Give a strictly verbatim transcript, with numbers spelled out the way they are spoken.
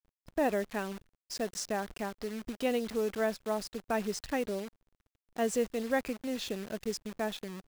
"Better, Count," said the staff captain, beginning to address Rostóv by his title, as if in recognition of his confession.